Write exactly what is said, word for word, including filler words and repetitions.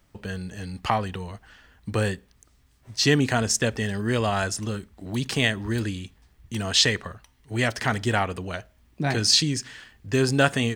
and, and Polydor. But Jimmy kind of stepped in and realized, look, we can't really, you know, shape her. We have to kind of get out of the way because right. she's, there's nothing